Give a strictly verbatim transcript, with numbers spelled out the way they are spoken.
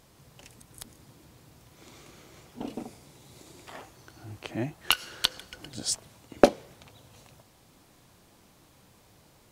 Okay, just